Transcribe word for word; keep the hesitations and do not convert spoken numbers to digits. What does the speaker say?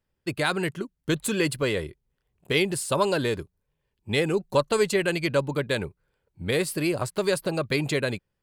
క్యాబినెట్లు పెచ్చులు లేచిపోయాయి, paint సమంగా లేదు. నేను కొత్తవి చెయ్యడానికి డబ్బు కట్టాను, మేస్త్రి అస్తవ్యస్తంగా పెయింట్ చెయ్యడానికి!